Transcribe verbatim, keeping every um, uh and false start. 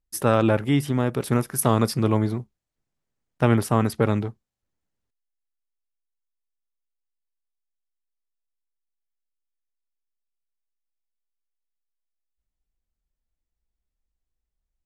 lista larguísima de personas que estaban haciendo lo mismo. También lo estaban esperando.